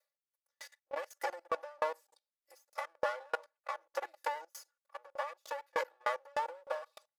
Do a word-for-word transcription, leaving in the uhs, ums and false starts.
Nächstgelegene Bahnhof ist Annweiler am Trifels an der Bahnstrecke Landau-Rudach.